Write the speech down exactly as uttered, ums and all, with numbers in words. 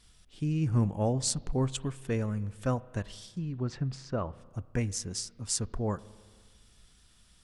He whom all supports were failing felt that he was himself a basis of support.